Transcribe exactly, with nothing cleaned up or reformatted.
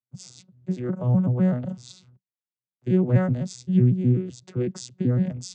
is your own awareness. The awareness you use to experience